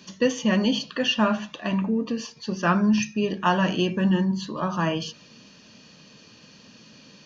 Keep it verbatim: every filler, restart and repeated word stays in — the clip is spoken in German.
bisher nicht geschafft, ein gutes Zusammenspiel aller Ebenen zu erreichen.